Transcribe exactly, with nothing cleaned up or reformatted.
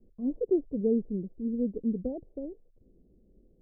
I suggested waiting to see who would get into bed first.